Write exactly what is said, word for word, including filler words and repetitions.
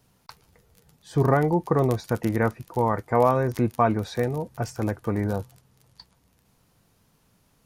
Su rango cronoestratigráfico abarcaba desde el Paleoceno hasta la Actualidad.